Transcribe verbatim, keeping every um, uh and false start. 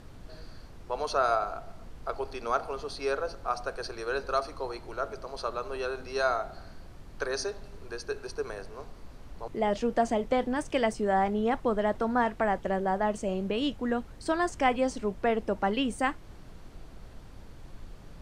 Vamos a, a continuar con esos cierres hasta que se libere el tráfico vehicular, que estamos hablando ya del día trece de este, de este mes, ¿no? Las rutas alternas que la ciudadanía podrá tomar para trasladarse en vehículo son las calles Ruperto Paliza,